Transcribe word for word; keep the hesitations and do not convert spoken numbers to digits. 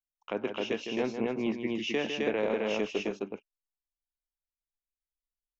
Кадер кичәсеннән соң изге кичә бәрабәр кичәседер.